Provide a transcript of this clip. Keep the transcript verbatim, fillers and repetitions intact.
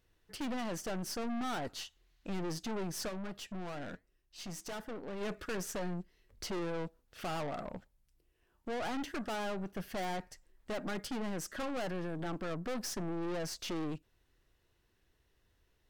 Tina has done so much and is doing so much more. She's definitely a person to follow. We'll end her bio with the fact that Martina has co-edited a number of books in the E S G.